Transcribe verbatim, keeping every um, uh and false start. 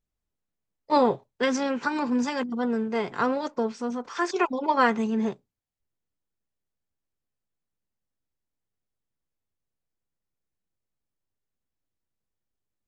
어, 내 지금 방금 검색을 해봤는데 아무것도 없어서 파시로 넘어가야 되긴 해.